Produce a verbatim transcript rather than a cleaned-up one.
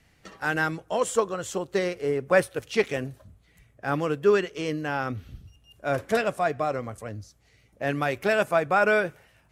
And I'm also going to saute a breast of chicken. I'm going to do it in um, uh, clarified butter, my friends. And my clarified butter,